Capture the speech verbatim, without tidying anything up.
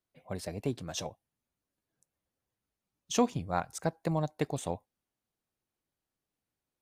掘り下げていきましょう。商品は使ってもらってこそ